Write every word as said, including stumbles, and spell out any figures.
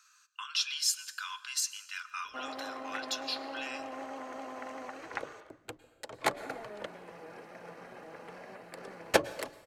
Anschließend gab es in der Aula der alten Schule